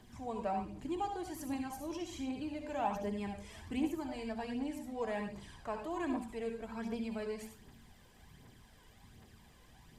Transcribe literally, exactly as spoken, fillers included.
фондом. К ним относятся военнослужащие или граждане, призванные на военные сборы, которым в период прохождения военной